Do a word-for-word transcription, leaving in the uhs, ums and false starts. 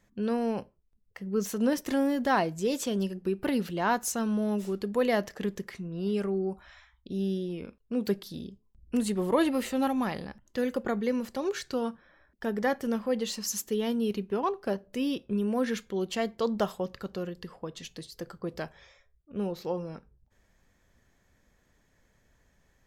Ну, как бы, с одной стороны, да, дети, они как бы и проявляться могут, и более открыты к миру, и, ну, такие. Ну, типа, вроде бы все нормально. Только проблема в том, что когда ты находишься в состоянии ребенка, ты не можешь получать тот доход, который ты хочешь. То есть это какой-то, ну, условно...